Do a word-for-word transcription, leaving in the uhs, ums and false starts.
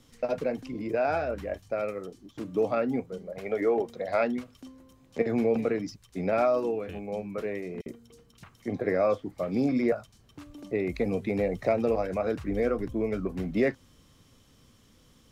la tranquilidad, ya estar sus dos años, me imagino yo, tres años. Es un hombre disciplinado, es un hombre entregado a su familia, eh, que no tiene escándalos, además del primero que tuvo en el dos mil diez.